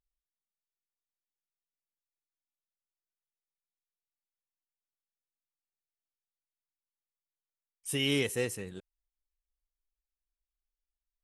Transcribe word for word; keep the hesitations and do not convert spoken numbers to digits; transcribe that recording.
Sí, es ese.